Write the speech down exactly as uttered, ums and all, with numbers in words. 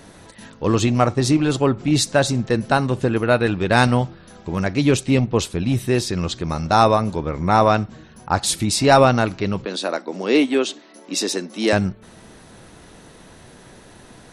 O los inmarcesibles golpistas intentando celebrar el verano como en aquellos tiempos felices en los que mandaban, gobernaban, asfixiaban al que no pensara como ellos y se sentían